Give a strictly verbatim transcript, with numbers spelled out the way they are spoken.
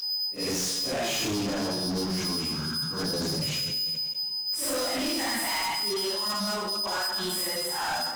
especially as a luxury organization. So anytime that you remote block pieces of